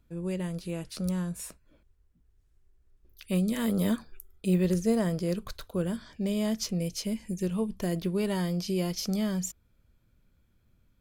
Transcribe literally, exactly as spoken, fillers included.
w'erangi ya kinyaatsi. Enyaanya ibiri z'erangi erikutukura n'eya kinekye ziriho obutaagi bw'erangi ya kinyaatsi.